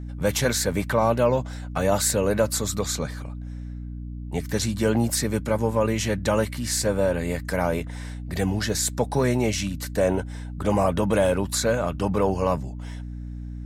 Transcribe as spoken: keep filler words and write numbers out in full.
Večer se vykládalo a já se ledacos doslechl. Někteří dělníci vypravovali, že daleký sever je kraj, kde může spokojeně žít ten, kdo má dobré ruce a dobrou hlavu.